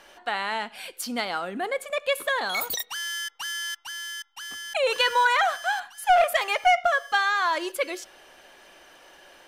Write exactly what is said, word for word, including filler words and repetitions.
오빠, 지나야 얼마나 지났겠어요? 이게 뭐야? 세상에, 페퍼 아빠, 이 책을